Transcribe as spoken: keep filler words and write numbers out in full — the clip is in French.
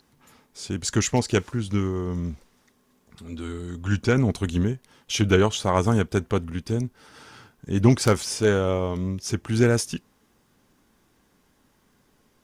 C'est parce que je pense qu'il y a plus de, de gluten, entre guillemets. Je sais d'ailleurs, chez Sarrasin, il n'y a peut-être pas de gluten. Et donc, ça, c'est, euh, c'est plus élastique.